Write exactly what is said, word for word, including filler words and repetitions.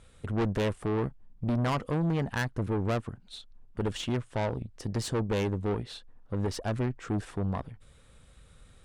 It would, therefore, be not only an act of irreverence, but of sheer folly to disobey the voice of this ever-truthful mother.